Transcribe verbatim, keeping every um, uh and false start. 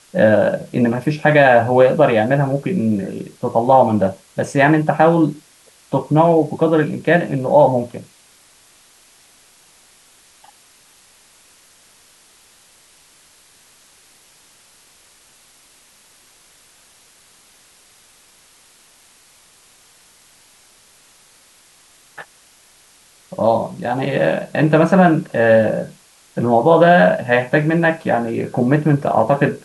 آه، ان ما فيش حاجه هو يقدر يعملها ممكن تطلعه من ده، بس يعني انت حاول تقنعه بقدر الامكان انه اه ممكن. اه يعني آه، انت مثلا آه، الموضوع ده هيحتاج منك يعني كوميتمنت اعتقد